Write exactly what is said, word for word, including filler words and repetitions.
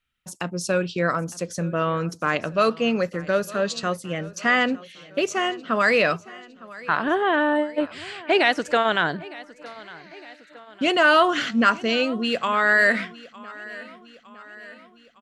episode here on Sticks and Bones by Evoking with your ghost host, Chelsea and Ten. Hey, Ten, how are you? Hi. Hey, guys, what's going on? Hey, guys, what's going on? Hey, guys, what's going on? You know, nothing. We are